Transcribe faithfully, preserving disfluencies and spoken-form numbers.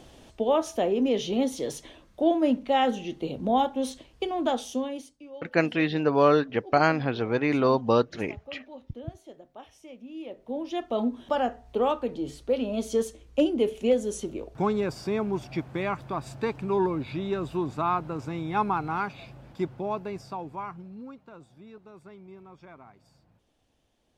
resposta a emergências, como em caso de terremotos, inundações e outros. Countries in the world, Japan has a very low birth rate. A importância da parceria com o Japão para a troca de experiências em defesa civil. Conhecemos de perto as tecnologias usadas em Yamanashi que podem salvar muitas vidas em Minas Gerais.